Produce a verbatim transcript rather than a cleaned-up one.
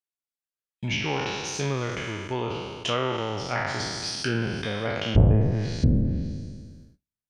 In short, similar to a bullet, gyro balls act as a spin directing things.